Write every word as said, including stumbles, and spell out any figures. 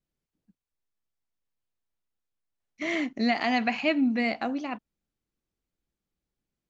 لا انا بحب قوي العب.